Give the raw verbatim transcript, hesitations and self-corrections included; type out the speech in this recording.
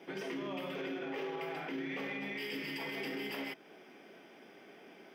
بالصلاة عليه.